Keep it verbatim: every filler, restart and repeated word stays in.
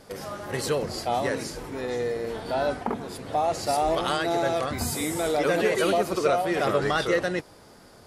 Resort, yes. Σπα, σάουνα, πισίνα, ήταν και φωτογραφίες. Τα δωμάτια ήταν